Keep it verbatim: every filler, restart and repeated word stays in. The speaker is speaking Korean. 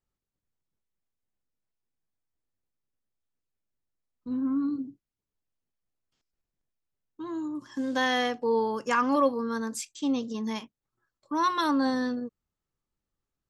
음, 음, 근데 뭐 양으로 보면은 치킨이긴 해. 그러면은